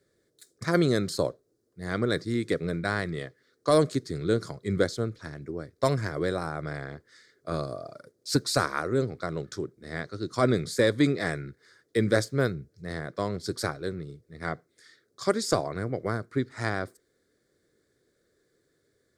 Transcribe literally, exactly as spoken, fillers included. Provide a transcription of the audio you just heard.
ถ้ามีเงินสดนะฮะเมื่อไหร่ที่เก็บเงินได้เนี่ยก็ต้องคิดถึงเรื่องของ investment plan ด้วยต้องหาเวลามาศึกษาเรื่องของการลงทุนนะฮะก็คือข้อหนึ่ง saving and investment นะฮะต้องศึกษาเรื่องนี้นะครับข้อที่สองนะเขาบอกว่า prepare